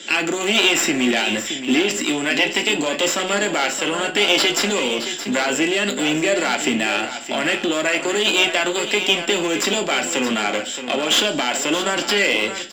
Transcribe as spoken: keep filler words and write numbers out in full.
আগ্রহী AC Milan. Leeds United থেকে গত সামারে বার্সেলোনাতে এসেছিল ব্রাজিলিয়ান উইঙ্গার রাফিনা। অনেক লড়াই করেই এই তারকাকে কিনতে হয়েছিল বার্সেলোনার। অবশ্য বার্সেলোনার চেয়ে